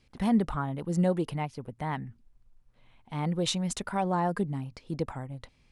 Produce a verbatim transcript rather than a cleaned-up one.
Depend upon it, it was nobody connected with them. And wishing Mister Carlyle good night, he departed.